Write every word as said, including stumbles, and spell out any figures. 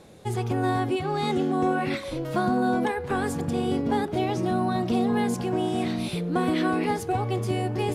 I can love you anymore. Fall over, prosperity, but there's no one can rescue me. My heart has broken to pieces.